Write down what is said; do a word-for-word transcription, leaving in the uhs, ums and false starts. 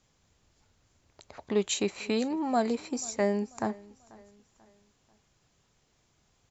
включи фильм малефисента